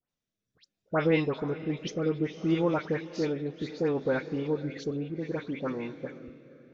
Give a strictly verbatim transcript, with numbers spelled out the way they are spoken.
avendo come principale obiettivo la creazione di un sistema operativo disponibile gratuitamente.